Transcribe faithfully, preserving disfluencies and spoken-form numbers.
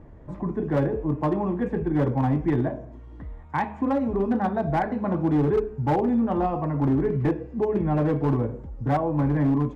கொடுத்துருக்காரு. ஒரு பதிமூணு விக்கெட்ஸ் எடுத்திருக்காரு போன ஐபிஎல்ல. ஆக்சுவலா இவர் வந்து நல்லா பேட்டிங் பண்ணக்கூடியவர், பவுலிங்கும் நல்லா பண்ணக்கூடியவர், டெத் பவுலிங் நல்லாவே போடுவார். பிராவோ மாதிரி தான் இவரும்